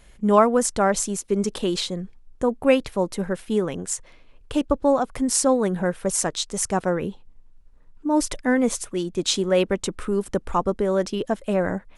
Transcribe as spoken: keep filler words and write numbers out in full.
Nor was Darcy's vindication, though grateful to her feelings, capable of consoling her for such discovery. Most earnestly did she labor to prove the probability of error,